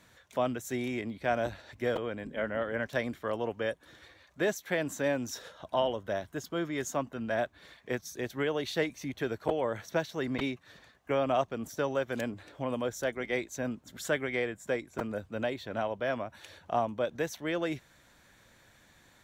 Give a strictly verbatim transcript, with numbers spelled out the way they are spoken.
fun to see, and you kind of go and, and are entertained for a little bit. This transcends all of that. This movie is something that it's it really shakes you to the core, especially me growing up and still living in one of the most segregated, segregated states in the, the nation, Alabama. Um, but this really